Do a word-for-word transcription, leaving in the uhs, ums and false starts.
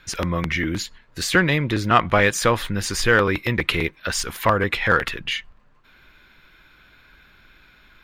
among Jews, the surname does not by itself necessarily indicate a Sephardic heritage.